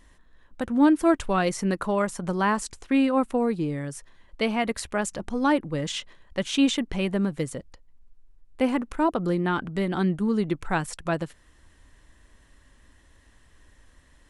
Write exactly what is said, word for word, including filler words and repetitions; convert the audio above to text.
But once or twice in the course of the last three or four years they had expressed a polite wish that she should pay them a visit. They had probably not been unduly depressed by the